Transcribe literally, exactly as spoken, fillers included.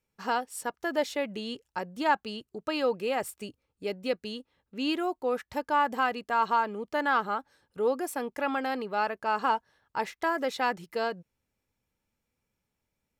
सप्तदश डी अद्यापि उपयोगे अस्ति, यद्यपि वीरो कोष्ठकाधारिताः नूतनाः रोगसङ्क्रमण निवारकाः अष्टादशाधिक